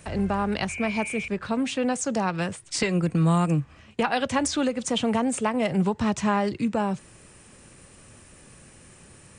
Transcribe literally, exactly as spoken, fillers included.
In Barmen erstmal herzlich willkommen. Schön, dass du da bist. Schönen guten Morgen. Ja, eure Tanzschule gibt es ja schon ganz lange in Wuppertal. Über